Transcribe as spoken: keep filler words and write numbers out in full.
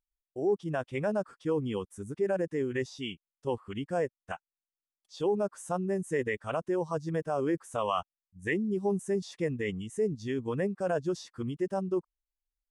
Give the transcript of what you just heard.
大きな怪我なく競技を続けられて嬉しい、と振り返った。小学さんねん生で空手を始めた植草は、全日本選手権でにせんじゅうごねんから女子組手単独